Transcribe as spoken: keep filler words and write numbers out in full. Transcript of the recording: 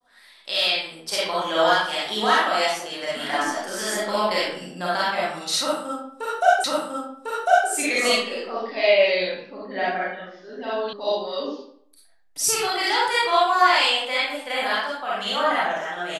en Checoslovaquia, igual voy a salir de mi casa. Entonces es como que no cambia mucho. Sí, sí. Con que, con que, con que el apartamento sea muy cómodo. Sí, con que yo esté cómoda y estén mis tres gatos conmigo, la verdad no me